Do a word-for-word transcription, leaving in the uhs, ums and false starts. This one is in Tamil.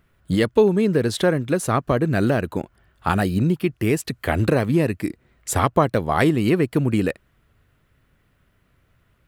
எப்பவுமே இந்த ரெஸ்டாரண்ட்ல சாப்பாடு நல்லா இருக்கும், ஆனா இன்னிக்கு டேஸ்ட் கண்றாவியா இருக்கு, சாப்பாட்ட வாயிலயே வைக்க முடியல.